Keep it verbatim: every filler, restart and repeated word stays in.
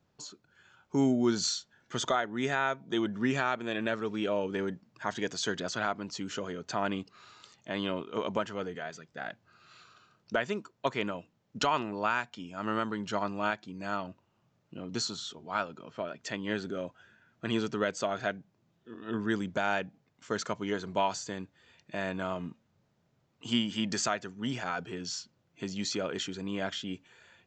who was prescribed rehab, they would rehab and then inevitably, oh, they would have to get the surgery. That's what happened to Shohei Ohtani and, you know, a bunch of other guys like that. But I think, okay, no, John Lackey. I'm remembering John Lackey now. You know, this was a while ago, probably like ten years ago, when he was with the Red Sox, had a really bad first couple years in Boston, and um, he he decided to rehab his his U C L issues, and he actually